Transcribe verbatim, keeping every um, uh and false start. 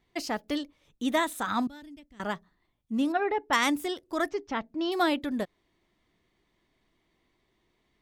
ഷർട്ടിൽ ഇതാ സാമ്പാറിന്റെ കറ. നിങ്ങളുടെ പാൻസിൽ കുറച്ച് ചട്നിയുമായിട്ടുണ്ട്.